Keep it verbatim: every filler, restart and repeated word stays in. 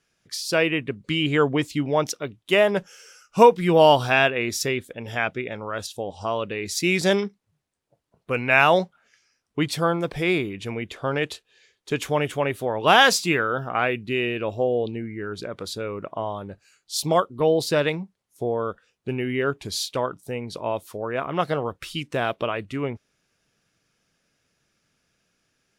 Excited to be here with you once again. Hope you all had a safe and happy and restful holiday season. But now we turn the page and we turn it to twenty twenty-four. Last year, I did a whole New Year's episode on smart goal setting for the new year to start things off for you. I'm not going to repeat that, but I do